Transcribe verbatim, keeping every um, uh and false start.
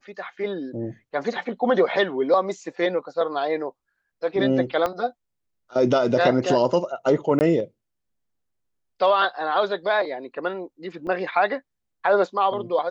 في تحفيل، مم. كان في تحفيل كوميدي وحلو اللي هو ميسي فين وكسرنا عينه، فاكر انت مم. الكلام ده؟ ده ده كان كانت كان لقطات ايقونيه. طبعا انا عاوزك بقى يعني كمان دي في دماغي حاجه حابب اسمعها مم. برضو